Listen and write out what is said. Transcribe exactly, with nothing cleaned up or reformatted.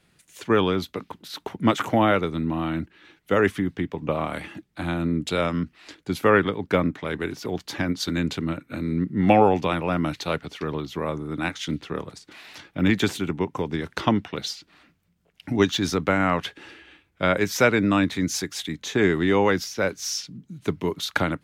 thrillers, but much quieter than mine. Very few people die, and um, there's very little gunplay, but it's all tense and intimate and moral dilemma type of thrillers rather than action thrillers. And he just did a book called The Accomplice, which is about, uh, it's set in nineteen sixty-two. He always sets the books kind of